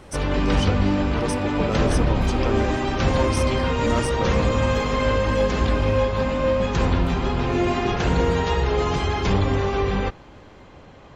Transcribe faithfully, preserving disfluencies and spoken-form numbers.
że rozpopularyzował czytanie polskich nazw.